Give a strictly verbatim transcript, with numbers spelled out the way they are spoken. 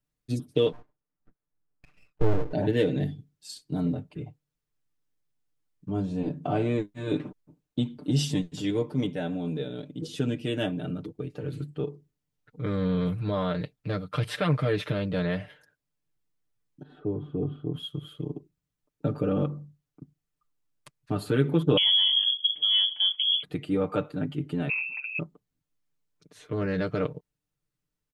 ずっと、あれだよね。なんだっけ。マジで、ああいうい一種の地獄みたいなもんだよね。一生抜けれないもんね、あんなとこいたらずっと。うーん、まあね、なんか価値観変えるしかないんだよね。そうそうそうそうそう。だから、まあ、それこそ目的分かってなきゃいけない。そうね、だから、